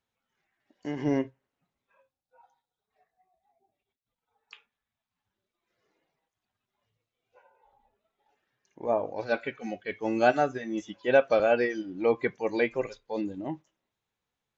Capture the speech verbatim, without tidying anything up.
Ujú. Wow, o sea que como que con ganas de ni siquiera pagar el, lo que por ley corresponde, ¿no?